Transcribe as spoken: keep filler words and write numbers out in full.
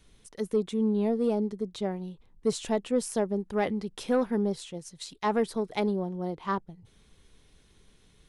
As they drew near the end of the journey, this treacherous servant threatened to kill her mistress if she ever told anyone what had happened.